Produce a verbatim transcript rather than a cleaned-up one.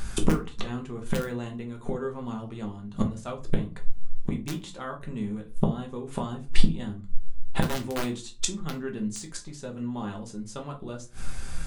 spurt down to a ferry landing a quarter of a mile beyond, on the south bank. We beached our canoe at five oh five p m, having voyaged two hundred sixty-seven miles in somewhat less